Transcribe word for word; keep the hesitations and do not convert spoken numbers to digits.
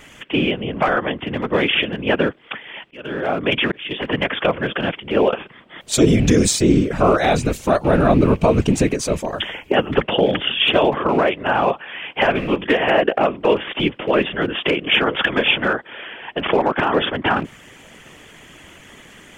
and the environment and immigration and the other the other uh, major issues that the next governor is going to have to deal with. So you do see her as the front runner on the Republican ticket so far? Yeah, the polls show her right now having moved ahead of both Steve Poizner, the state insurance commissioner, and former Congressman Tom